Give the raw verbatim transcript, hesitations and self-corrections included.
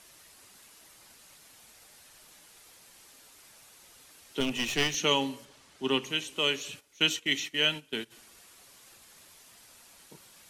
W tę dzisiejszą uroczystość Wszystkich Świętych